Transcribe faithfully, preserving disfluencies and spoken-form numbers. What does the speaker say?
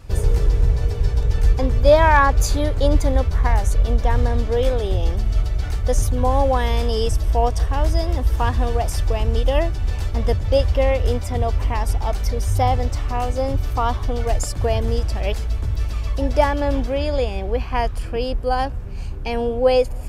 And there are two internal parts in diamond brilliant. The small one is four thousand five hundred square meter, and the bigger internal parts up to seven thousand five hundred square meters. In diamond brilliant, we have three blocks, and with